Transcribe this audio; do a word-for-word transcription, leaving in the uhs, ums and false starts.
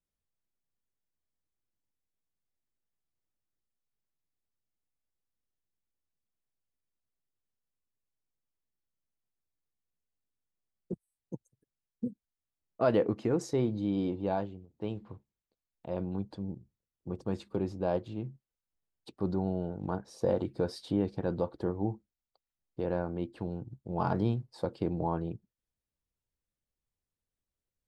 Olha, o que eu sei de viagem no tempo é muito, muito mais de curiosidade, tipo de um- uma série que eu assistia que era Doctor Who, que era meio que um, um alien, só que um alien.